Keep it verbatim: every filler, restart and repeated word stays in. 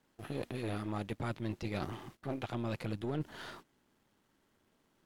ama departmentiga dhaqamada kala duwan